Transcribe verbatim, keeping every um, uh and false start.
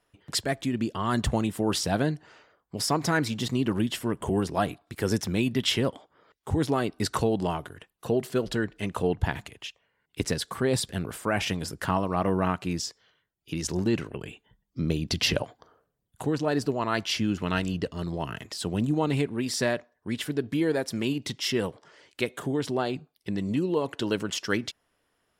expect you to be on twenty-four seven? Well, sometimes you just need to reach for a Coors Light because it's made to chill. Coors Light is cold lagered, cold filtered, and cold packaged. It's as crisp and refreshing as the Colorado Rockies. It is literally made to chill. Coors Light is the one I choose when I need to unwind. So when you want to hit reset, reach for the beer that's made to chill. Get Coors Light in the new look delivered straight to you.